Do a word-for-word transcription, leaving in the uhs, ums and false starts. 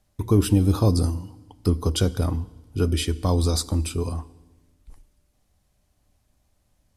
Tylko już nie wychodzę, tylko czekam, żeby się pauza skończyła.